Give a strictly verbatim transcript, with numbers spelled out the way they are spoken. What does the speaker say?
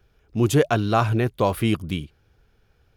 مجھے اللہ نے توفیق دی۔